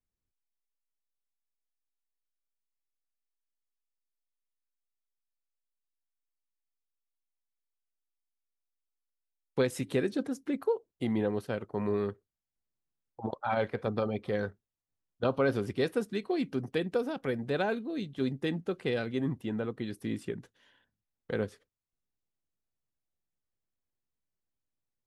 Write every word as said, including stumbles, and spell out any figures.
Pues si quieres yo te explico y miramos a ver cómo, cómo a ver qué tanto me queda. No, por eso, si quieres te explico y tú intentas aprender algo y yo intento que alguien entienda lo que yo estoy diciendo. Pero sí.